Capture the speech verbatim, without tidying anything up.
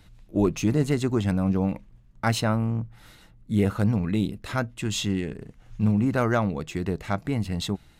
我觉得在这过程当中，阿香也很努力，他就是努力到让我觉得他变成是